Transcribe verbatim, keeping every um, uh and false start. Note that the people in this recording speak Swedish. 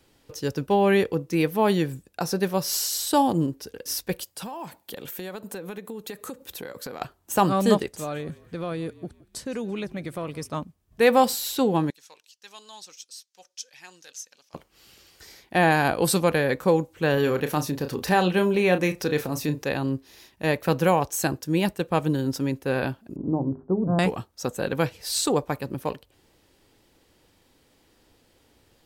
till Göteborg och det var ju, alltså det var sånt spektakel, för jag vet inte, var det Gothia Cup tror jag också va? Samtidigt. Ja, var det, ju. det var ju otroligt mycket folk i stan. Det var så mycket folk. Det var någon sorts sporthändelse i alla fall. Eh, och så var det Coldplay och det fanns ju inte ett hotellrum ledigt och det fanns ju inte en eh, kvadratcentimeter på Avenyn som inte någon stod Nej. på, så att säga. Det var så packat med folk.